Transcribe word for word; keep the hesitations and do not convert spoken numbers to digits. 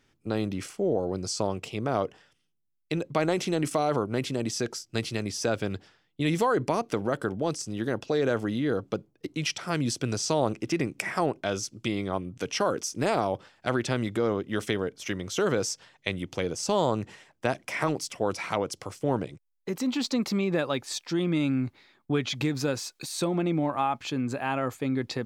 ninety-four when the song came out. In, by nineteen ninety-five or nineteen ninety-six, nineteen ninety-seven, you know, you've already bought the record once and you're going to play it every year, but each time you spin the song, it didn't count as being on the charts. Now, every time you go to your favorite streaming service and you play the song, that counts towards how it's performing. It's interesting to me that like streaming, which gives us so many more options at our fingertips